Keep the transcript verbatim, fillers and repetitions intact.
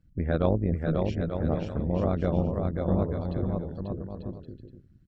We had all the information. We had all the information from Moraga, Moraga, Moraga, to mother, to mother, to